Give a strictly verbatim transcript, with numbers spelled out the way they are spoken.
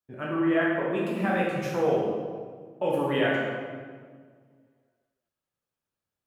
and underreact, but we can have a control over reaction.